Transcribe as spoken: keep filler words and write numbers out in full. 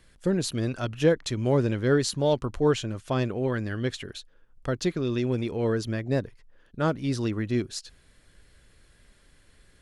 Furnacemen object to more than a very small proportion of fine ore in their mixtures, particularly when the ore is magnetic, not easily reduced.